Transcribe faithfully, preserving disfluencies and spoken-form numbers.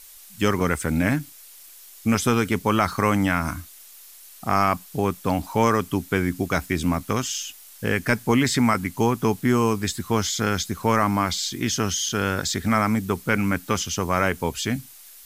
Γιώργο Ρεφενέ, γνωστό εδώ και πολλά χρόνια από τον χώρο του παιδικού καθίσματος. Ε, κάτι πολύ σημαντικό, το οποίο δυστυχώς στη χώρα μας ίσως συχνά να μην το παίρνουμε τόσο σοβαρά υπόψη.